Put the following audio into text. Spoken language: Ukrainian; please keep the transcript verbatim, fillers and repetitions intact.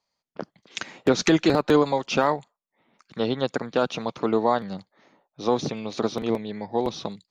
І оскільки Гатило мовчав, княгиня тремтячим од хвилювання, зовсім незрозумілим йому голосом